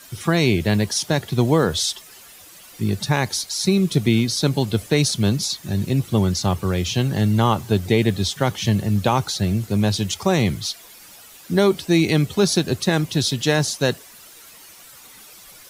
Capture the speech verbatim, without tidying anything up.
afraid and expect the worst. The attacks seem to be simple defacements, an influence operation, and not the data destruction and doxing the message claims. Note the implicit attempt to suggest that